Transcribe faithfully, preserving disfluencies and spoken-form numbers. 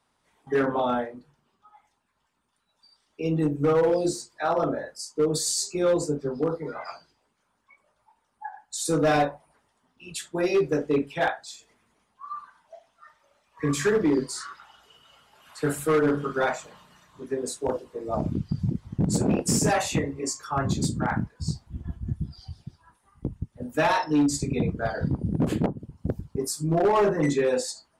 their mind into those elements, those skills that they're working on, so that each wave that they catch contributes to further progression within the sport that they love. So each session is conscious practice. And that leads to getting better. It's more than just